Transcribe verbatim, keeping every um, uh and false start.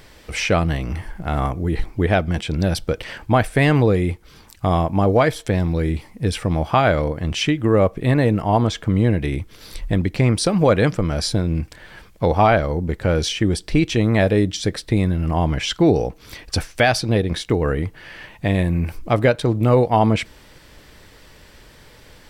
of shunning. Uh, we, we have mentioned this, but my family, uh, my wife's family is from Ohio, and she grew up in an Amish community and became somewhat infamous in Ohio because she was teaching at age sixteen in an Amish school. It's a fascinating story, and I've got to know Amish